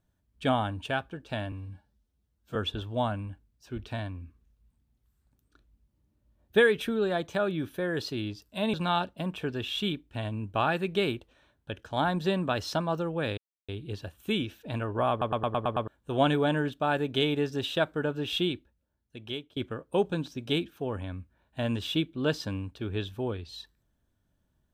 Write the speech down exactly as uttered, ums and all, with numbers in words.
John chapter ten, verses one through ten. Very truly I tell you, Pharisees, any does not enter the sheep pen by the gate, but climbs in by some other way, is a thief and a robber. The one who enters by the gate is the shepherd of the sheep. The gatekeeper opens the gate for him, and the sheep listen to his voice.